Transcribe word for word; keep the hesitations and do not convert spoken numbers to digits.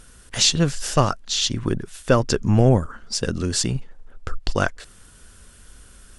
"I should have thought she would have felt it more," said Lucy, perplexed.